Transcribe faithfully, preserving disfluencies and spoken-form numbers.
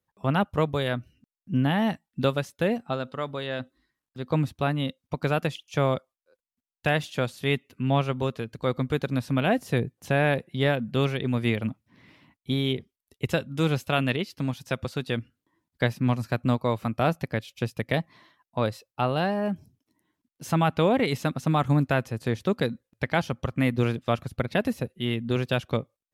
вона пробує не довести, але пробує в якомусь плані показати, що те, що світ може бути такою комп'ютерною симуляцією, це є дуже імовірно. І, і це дуже странна річ, тому що це, по суті, якась, можна сказати, наукова фантастика чи щось таке. Ось. Але сама теорія і сам, сама аргументація цієї штуки така, що про неї дуже важко сперечатися і дуже тяжко